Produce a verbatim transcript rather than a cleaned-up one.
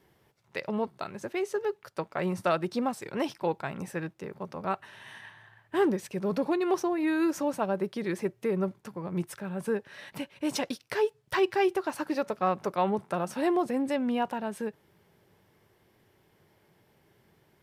って思ったんですよ。 Facebook とかインスタはできますよね、非公開にするっていうことが。なんですけどどこにもそういう操作ができる設定のとこが見つからずでえじゃあ一回大会とか削除とかとか思ったらそれも全然見当たらず